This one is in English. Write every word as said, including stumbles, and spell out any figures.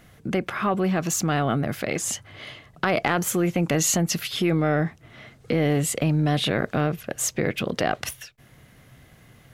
they probably have a smile on their face. I absolutely think that a sense of humor is a measure of spiritual depth.